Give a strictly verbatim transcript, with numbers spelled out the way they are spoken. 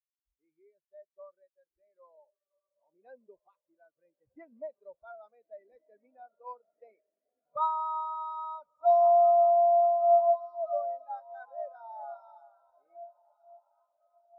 Sigue usted, corre tercero. Dominando fácil al frente. cien metros para la meta y el exterminador de Paso en la carrera.